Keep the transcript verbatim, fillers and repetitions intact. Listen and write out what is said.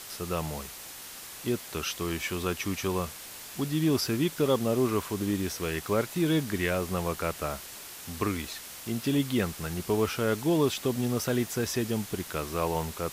домой. «Это что еще за чучело?» — удивился Виктор, обнаружив у двери своей квартиры грязного кота. «Брысь!» — интеллигентно, не повышая голос, чтобы не насолить соседям, приказал он коту.